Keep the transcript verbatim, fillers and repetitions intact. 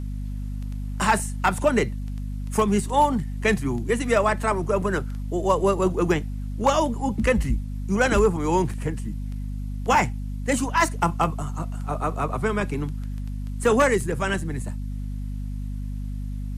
has absconded from his own country. Yes, if you are travel well country, you run away from your own country. Why? They should ask a friend. So where is the finance minister?